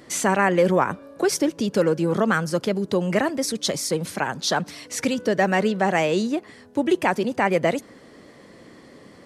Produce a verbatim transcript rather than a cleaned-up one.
Sarah Leroy. Questo è il titolo di un romanzo che ha avuto un grande successo in Francia, scritto da Marie Vareille, pubblicato in Italia da